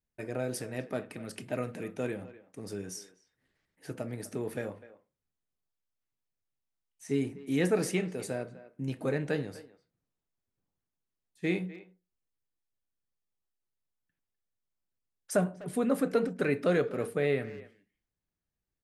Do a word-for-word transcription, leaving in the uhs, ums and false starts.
la guerra del Cenepa, que nos quitaron territorio. Entonces, eso también estuvo feo. Sí, y es reciente, o sea, ni cuarenta años. Sí. O sea, fue, no fue tanto territorio, pero fue,